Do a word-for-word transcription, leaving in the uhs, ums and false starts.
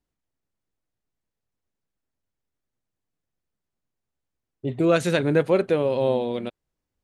¿Y tú haces algún deporte o, o no?